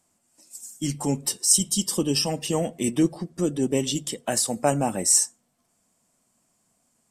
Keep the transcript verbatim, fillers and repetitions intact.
Il compte six titres de champion et deux Coupes de Belgique à son palmarès.